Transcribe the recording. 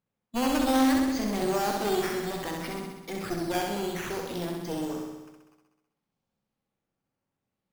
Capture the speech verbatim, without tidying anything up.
Moonlight se negó a producir la canción, en su lugar lo hizo Ian Taylor.